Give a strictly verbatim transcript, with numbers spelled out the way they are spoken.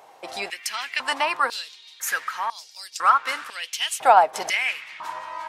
Make you the talk of the neighborhood. So call or drop in for a test drive today.